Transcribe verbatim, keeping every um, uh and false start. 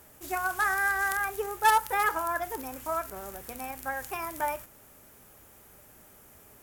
Your mind, you broke the heart of the many-port girl, but you never can break